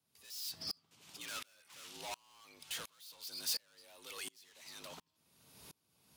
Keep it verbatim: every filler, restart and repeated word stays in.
this, you know, the, the long traversals in this area a little easier to handle.